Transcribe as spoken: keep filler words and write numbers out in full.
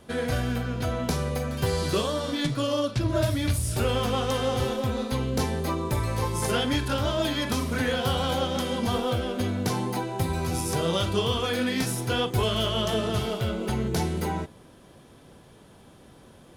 Домик окнами в сад заметает упрямо золотой листопад.